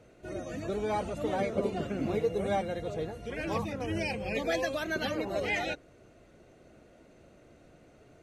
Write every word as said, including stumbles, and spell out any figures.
दुर्व्यवहार जस्तो लागेको मैले दुर्व्यवहार गरेको छैन। तपाईले त गर्न लाग्नु